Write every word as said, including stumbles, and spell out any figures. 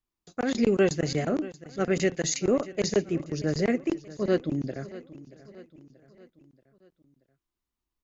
Als parcs lliures de gel, la vegetació és de tipus desèrtic o de tundra.